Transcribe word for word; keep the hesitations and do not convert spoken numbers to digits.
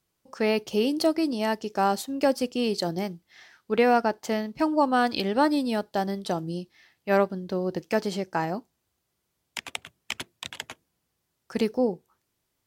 그의 개인적인 이야기가 숨겨지기 이전엔 우리와 같은 평범한 일반인이었다는 점이 여러분도 느껴지실까요? 그리고